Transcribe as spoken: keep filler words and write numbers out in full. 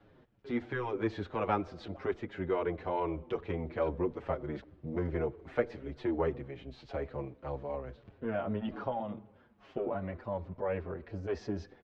Do you feel that this has kind of answered some critics regarding Khan ducking Kell Brook, the fact that he's moving up effectively two weight divisions to take on Alvarez? Yeah, I mean, you can't fault Amir Khan for bravery, because this is